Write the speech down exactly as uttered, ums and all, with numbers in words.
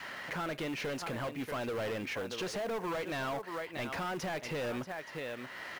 Conic Insurance can help you find the right insurance. Just head over right now and contact him